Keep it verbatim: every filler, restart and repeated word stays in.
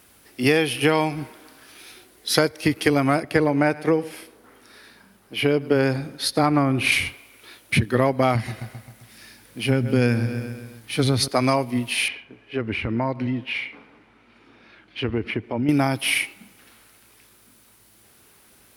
jeżdżą setki kilometrów, żeby stanąć przy grobach, żeby się zastanowić, żeby się modlić, żeby przypominać.